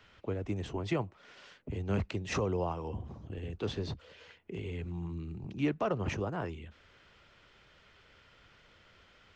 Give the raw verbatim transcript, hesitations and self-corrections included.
escuela tiene subvención, eh, no es que yo lo hago. Eh, entonces, eh, y el paro no ayuda a nadie.